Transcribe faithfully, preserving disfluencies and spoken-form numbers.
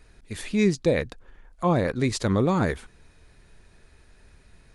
If he is dead, I at least am alive.